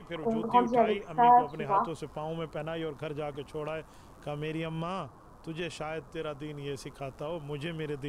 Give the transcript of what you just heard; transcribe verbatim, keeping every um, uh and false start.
फिर जूती उठाई, अम्मी को अपने हाथों से पाँव में पहनाई और घर जाके छोड़ा है। कहा मेरी अम्मा तुझे शायद तेरा दीन ये सिखाता हो, मुझे मेरे